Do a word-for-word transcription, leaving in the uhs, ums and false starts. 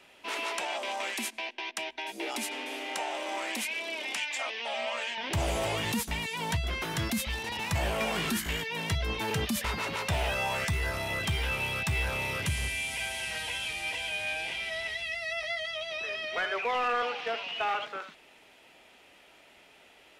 When the world just starts to